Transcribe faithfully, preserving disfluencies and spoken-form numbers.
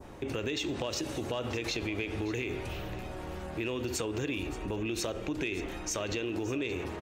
प्रदेश उपाध्यक्ष विवेक बोढे, विनोद चौधरी, बबलू सातपुते, साजन गोहने,